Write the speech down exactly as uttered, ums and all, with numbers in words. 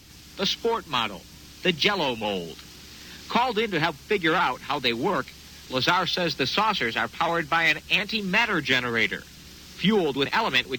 the sport model, the Jell-O mold. Called in to help figure out how they work, Lazar says the saucers are powered by an antimatter generator, fueled with element which